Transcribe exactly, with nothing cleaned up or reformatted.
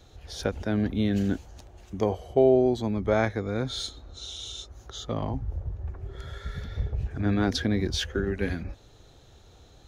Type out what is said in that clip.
set them in the holes on the back of this, so, and then that's going to get screwed in.